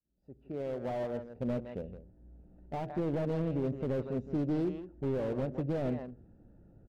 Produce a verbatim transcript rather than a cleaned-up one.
secure wireless connection. After running the installation C D, we will once again